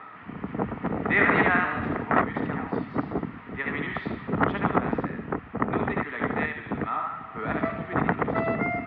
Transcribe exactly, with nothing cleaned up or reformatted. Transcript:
Dernier annonce pour le bus quarante-six. Terminus, Château-Vincennes. Notez que la grève de demain peut affecter